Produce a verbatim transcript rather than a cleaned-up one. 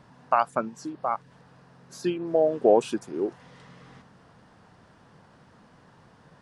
百分之百鮮芒果雪條